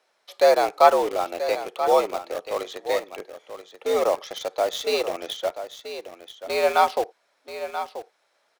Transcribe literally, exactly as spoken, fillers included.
teidän kaduillanne tehdyt voimateot olisi tehty Tyroksessa tai Sidonissa, niiden asu, niiden asu,